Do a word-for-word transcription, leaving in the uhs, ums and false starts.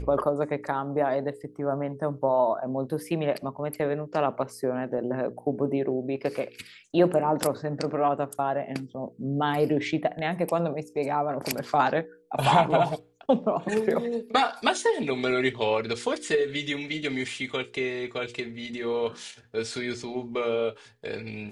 qualcosa che cambia ed effettivamente è un po' è molto simile, ma come ti è venuta la passione del cubo di Rubik, che io peraltro ho sempre provato a fare e non sono mai riuscita, neanche quando mi spiegavano come fare a farlo. Proprio. Ma, ma sai, non me lo ricordo. Forse vidi un video, mi uscì qualche, qualche video eh, su YouTube. ehm,